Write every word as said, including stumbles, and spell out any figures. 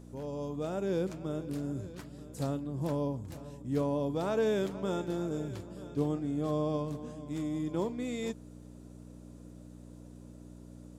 باور منه تنها یاور منه دنیا اینو می